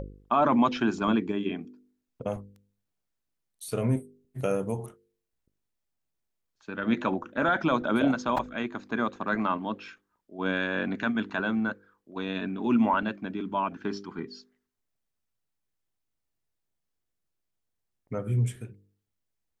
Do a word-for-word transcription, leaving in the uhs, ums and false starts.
اقرب ماتش للزمالك جاي امتى؟ اه، سيراميكا بكره. سيراميكا بكره. ايه رايك لو اتقابلنا صح. سوا في اي كافيتيريا واتفرجنا على الماتش ونكمل كلامنا ونقول معاناتنا دي لبعض فيس تو فيس؟ ما فيش مشكله.